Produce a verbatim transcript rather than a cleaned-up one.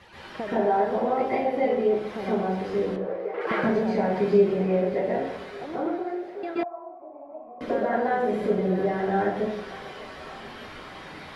Kazanmak en sevdiğim sanatçı, hani şarkıcı diyebilirim. Ama benden de sevindim yani artık.